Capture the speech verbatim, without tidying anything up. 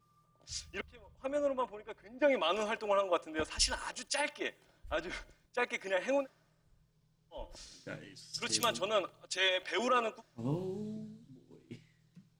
이렇게 화면으로만 보니까 굉장히 많은 활동을 한 것 같은데요. 사실은 아주 짧게, 아주 짧게 그냥 행운. 어. 그렇지만 저는 제 배우라는 꿈.